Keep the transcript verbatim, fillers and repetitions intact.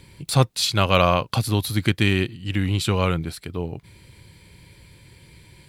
察知しながら活動を続けている印象があるんですけど、